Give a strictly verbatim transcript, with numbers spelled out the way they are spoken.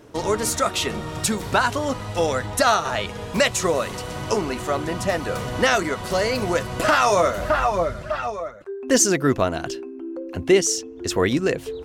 or destruction, to battle or die. Metroid, only from Nintendo. Now you're playing with power! Power! Power! This is a Groupon ad, and this is where you live.